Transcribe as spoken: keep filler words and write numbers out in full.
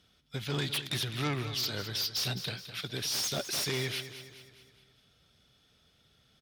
The village is a rural service centre for the Save